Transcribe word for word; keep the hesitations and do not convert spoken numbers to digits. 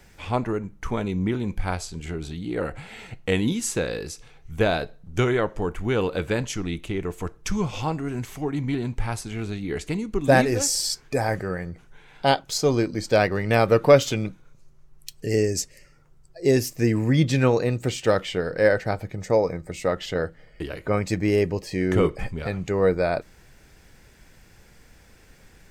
one hundred twenty million passengers a year. And he says that the airport will eventually cater for two hundred forty million passengers a year. Can you believe that? That is staggering. Absolutely staggering. Now, the question is, is the regional infrastructure, air traffic control infrastructure, yeah. going to be able to Cope, yeah. endure that?